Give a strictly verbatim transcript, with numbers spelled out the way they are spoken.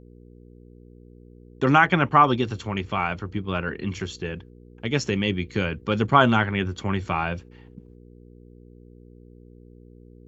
They're not going to probably get to twenty-five for people that are interested. I guess they maybe could, but they're probably not going to get to twenty-five.